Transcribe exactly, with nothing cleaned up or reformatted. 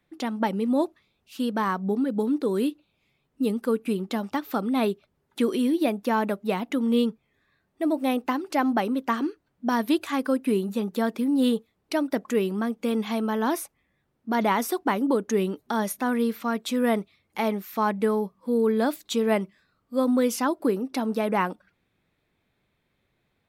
tám trăm bảy mươi mốt khi bà bốn mươi bốn tuổi. Những câu chuyện trong tác phẩm này chủ yếu dành cho độc giả trung niên. Năm một nghìn tám trăm bảy mươi tám, bà viết hai câu chuyện dành cho thiếu nhi trong tập truyện mang tên Hymalos. Bà đã xuất bản bộ truyện A Story for Children and for Those Who Love Children, gồm mười sáu quyển trong giai đoạn